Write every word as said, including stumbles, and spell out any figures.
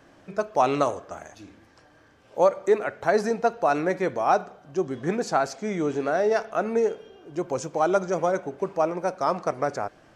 तक पालना होता है जी। और इन अट्ठाईस दिन तक पालने के बाद जो विभिन्न शासकीय योजनाएं या अन्य जो पशुपालक जो हमारे कुक्कुट पालन का काम करना चाहते हैं